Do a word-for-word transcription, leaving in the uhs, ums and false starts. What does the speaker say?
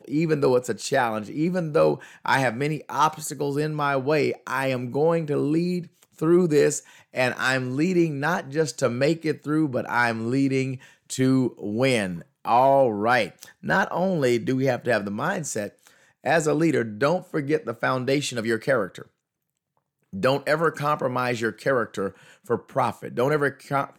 even though it's a challenge, even though I have many obstacles in my way, I am going to lead through this, and I'm leading not just to make it through, but I'm leading to win. All right. Not only do we have to have the mindset, as a leader, don't forget the foundation of your character. Don't ever compromise your character for profit. Don't ever co-